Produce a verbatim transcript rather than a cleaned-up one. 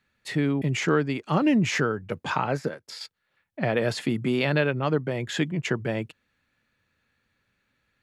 to ensure the uninsured deposits at S V B and at another bank, Signature Bank,